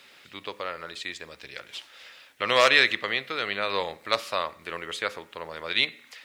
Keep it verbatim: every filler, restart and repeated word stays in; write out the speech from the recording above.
Instituto para el Análisis de Materiales. La nueva área de equipamiento, denominado Plaza de la Universidad Autónoma de Madrid,